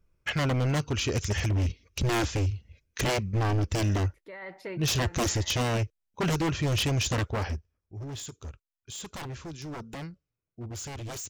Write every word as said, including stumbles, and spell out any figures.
احنا لما بناكل شيء أكل حلوة، كنافة، كريب مع نوتيلا، نشرب كاسة شاي، كل هدول فيهم شيء مشترك واحد وهو السكر. السكر بيفوت جوا الدم وبصير يسري